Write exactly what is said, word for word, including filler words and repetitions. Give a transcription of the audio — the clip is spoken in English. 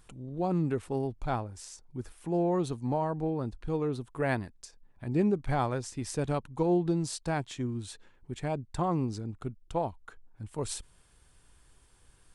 wonderful palace, with floors of marble and pillars of granite. And in the palace he set up golden statues, which had tongues and could talk, and for